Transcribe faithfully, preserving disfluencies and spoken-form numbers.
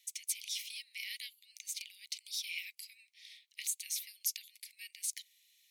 Es geht tatsächlich viel mehr darum, dass die Leute nicht hierher kommen, als dass wir uns darum kümmern, dass